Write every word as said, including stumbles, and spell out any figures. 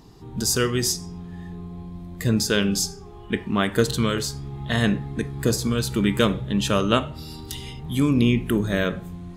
the service concerns like my customers and the customers to become, inshallah, you need to have